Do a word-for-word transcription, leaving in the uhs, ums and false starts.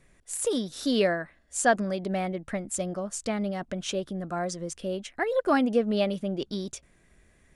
"See here," suddenly demanded Prince Zingle, standing up and shaking the bars of his cage. "Are you going to give me anything to eat?"